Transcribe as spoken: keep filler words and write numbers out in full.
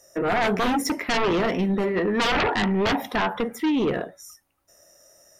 against a career in the law and left after three years.